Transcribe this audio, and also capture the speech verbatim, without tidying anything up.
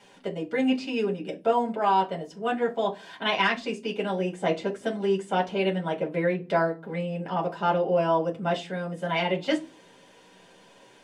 then they bring it to you and you get bone broth and it's wonderful. And I actually, speaking of leeks, I took some leeks, sauteed them in like a very dark green avocado oil with mushrooms, and I added just